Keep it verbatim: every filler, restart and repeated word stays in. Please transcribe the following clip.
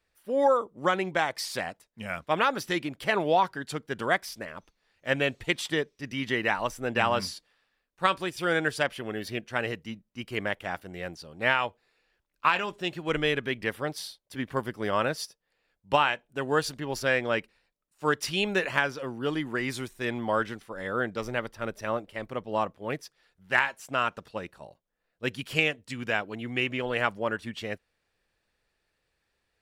four running back set. Yeah. If I'm not mistaken, Ken Walker took the direct snap and then pitched it to D J Dallas, and then Dallas mm-hmm. promptly threw an interception when he was hit, trying to hit D- DK Metcalf in the end zone. Now, I don't think it would have made a big difference, to be perfectly honest, but there were some people saying, like, for a team that has a really razor-thin margin for error and doesn't have a ton of talent, can't put up a lot of points, that's not the play call. Like, you can't do that when you maybe only have one or two chances.